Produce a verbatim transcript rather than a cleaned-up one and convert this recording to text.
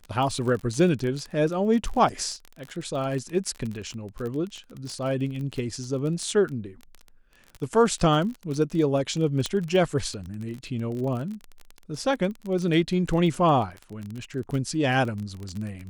The House of Representatives has only twice exercised its conditional privilege of deciding in cases of uncertainty. The first time was at the election of Mister Jefferson in eighteen oh one. The second was in eighteen twenty-five, when Mister Quincy Adams was named.